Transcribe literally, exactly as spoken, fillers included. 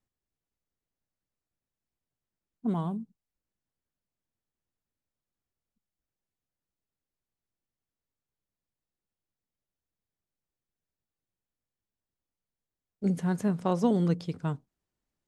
Tamam. İnternet en fazla on dakika.